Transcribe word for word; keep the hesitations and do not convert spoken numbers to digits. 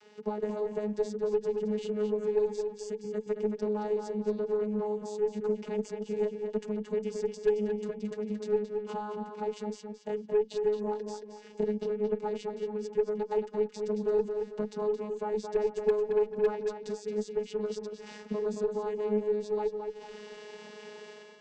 By the Health and Disability Commissioner reveals significant delays in delivering non-surgical cancer care between twenty sixteen and twenty twenty-two harmed patients and breached their rights. It included a patient who was given eight weeks to live but told he faced a twelve-week wait to see a specialist. Melissa Vining, News Late.